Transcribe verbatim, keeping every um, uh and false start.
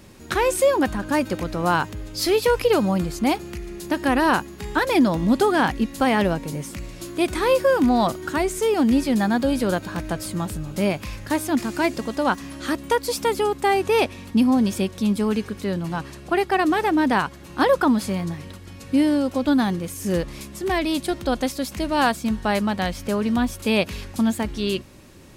海水温が高いってことは水蒸気量も多いんですね。だから雨の元がいっぱいあるわけです。で台風も海水温にじゅうななど以上だと発達しますので、海水温高いってことは発達した状態で日本に接近上陸というのがこれからまだまだあるかもしれないということなんです。つまりちょっと私としては心配まだしておりまして、この先